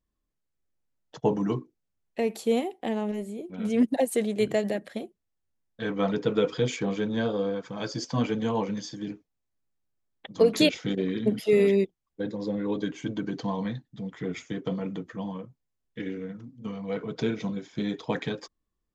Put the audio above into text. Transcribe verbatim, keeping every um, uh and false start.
Trois boulots. OK, alors vas-y, Heu, dis-moi celui de mmh. l'étape d'après. Et ben, l'étape d'après, je suis ingénieur, heu, enfin assistant ingénieur en génie civil. Donc OK, heu, je fais donc enfin, je heu travaille dans un bureau d'études de béton armé, donc heu, je fais pas mal de plans, heu et heu, dans ouais, hôtel, j'en ai fait trois-quatre.